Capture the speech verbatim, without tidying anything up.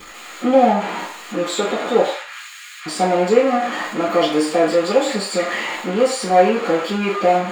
Но не все так плохо. На самом деле на каждой стадии взрослости есть свои какие-то